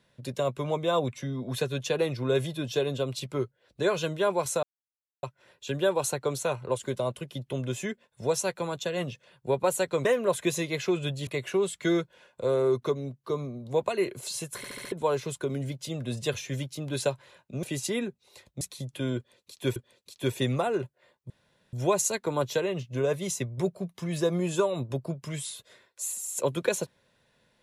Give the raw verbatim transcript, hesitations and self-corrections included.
où t'étais un peu moins bien, où tu, où ça te challenge, où la vie te challenge un petit peu. D'ailleurs, j'aime bien voir ça. J'aime bien voir ça comme ça. Lorsque tu as un truc qui te tombe dessus, vois ça comme un challenge. Vois pas ça comme, même lorsque c'est quelque chose de difficile, quelque chose que, euh, comme, comme, vois pas les, c'est très de voir les choses comme une victime, de se dire je suis victime de ça. Difficile, ce qui te, qui te, qui te fait mal, vois ça comme un challenge de la vie. C'est beaucoup plus amusant, beaucoup plus, en tout cas, ça